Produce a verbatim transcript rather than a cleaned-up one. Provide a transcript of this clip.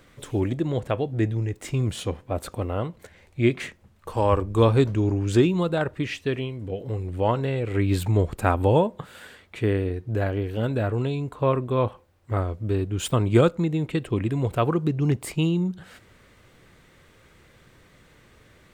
تولید محتوا بدون تیم صحبت کنم، یک کارگاه دو روزه‌ای ما در پیش داریم با عنوان ریز محتوا که دقیقاً درون این کارگاه ما به دوستان یاد میدیم که تولید محتوا رو بدون تیم